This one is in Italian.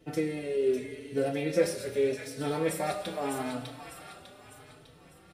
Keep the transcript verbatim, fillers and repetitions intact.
della mia vita, nel senso che non l'ho mai fatto, ma